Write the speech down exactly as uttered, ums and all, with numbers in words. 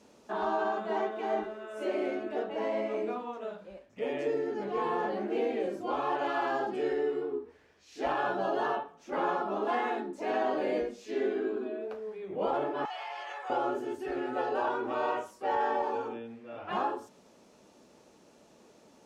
That can syncopate. Get to the garden, here's what I'll do. Shovel up trouble and tell it shoo. Water my roses through the long hot spell.